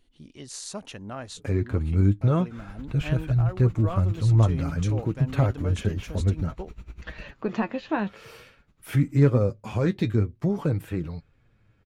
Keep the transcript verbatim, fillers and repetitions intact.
Elke Müldner, der Chefin der Buchhandlung Manda. Einen guten Tag wünsche ich, Frau Müldner. Guten Tag, Herr Schwarz. Für Ihre heutige Buchempfehlung